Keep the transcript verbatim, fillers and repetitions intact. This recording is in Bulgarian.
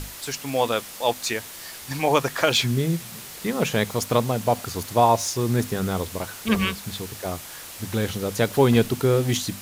също мога да е опция. Не мога да кажа. Ми, имаше някаква странна бабка с това, аз наистина не разбрах. Mm-hmm. В смисъл така да гледаш назад. Сега какво и ние тук, виж си